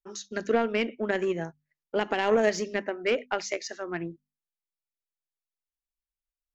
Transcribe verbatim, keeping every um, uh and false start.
Doncs, naturalment, una dida. La paraula designa també el sexe femení.